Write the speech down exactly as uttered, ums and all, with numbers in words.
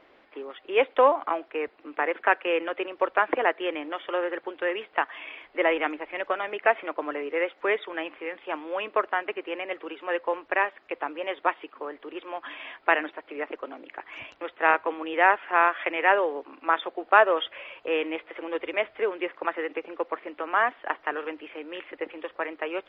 Y esto, aunque parezca que no tiene importancia, la tiene, no solo desde el punto de vista de la dinamización económica, sino, como le diré después, una incidencia muy importante que tiene en el turismo de compras, que también es básico, el turismo para nuestra actividad económica. Nuestra comunidad ha generado más ocupados en este segundo trimestre, un diez coma setenta y cinco por ciento más, hasta los veintiséis mil setecientos cuarenta y ocho